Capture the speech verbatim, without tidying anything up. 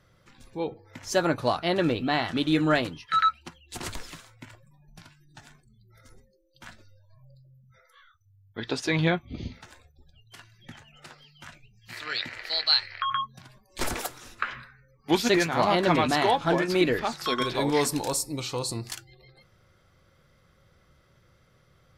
Whoa. Seven o'clock. Enemy. Man. Medium range. Hab ich das Ding hier? Three. Fall back. Wusstet ihr, in Hammer kann man Scoreboards gegen Fahrzeuge tauschen? Irgendwo aus dem Osten beschossen.